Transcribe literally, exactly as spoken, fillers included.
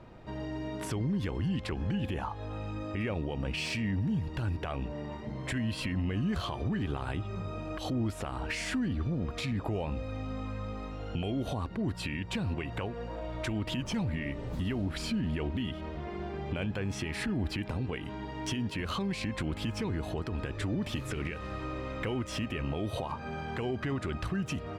总有一种力量，让我们使命担当，追寻美好未来，铺洒税务之光，谋划布局站位高，主题教育有序有力。南丹县税务局党委坚决夯实主题教育活动的主体责任，高起点谋划，高标准推进，